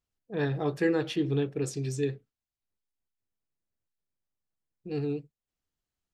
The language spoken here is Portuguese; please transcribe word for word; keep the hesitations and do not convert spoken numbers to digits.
É, alternativo, né, por assim dizer. Uhum.